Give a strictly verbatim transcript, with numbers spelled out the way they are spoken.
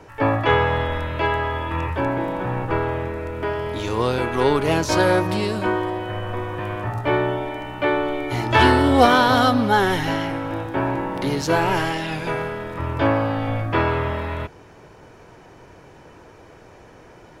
Your road has served you, and you are my desire.